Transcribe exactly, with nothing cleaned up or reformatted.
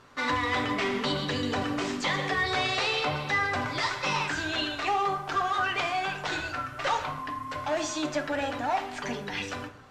美味しいチョコレートを作ります。